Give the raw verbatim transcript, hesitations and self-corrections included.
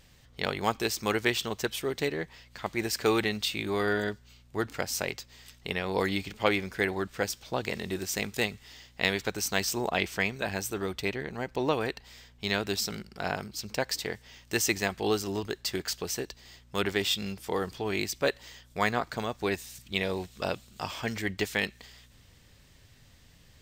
You know, you want this motivational tips rotator, copy this code into your WordPress site, you know, or you could probably even create a WordPress plugin and do the same thing. And we've got this nice little iframe that has the rotator, and right below it, you know, there's some um, some text here. This example is a little bit too explicit, motivation for employees, but why not come up with, you know, a, a hundred different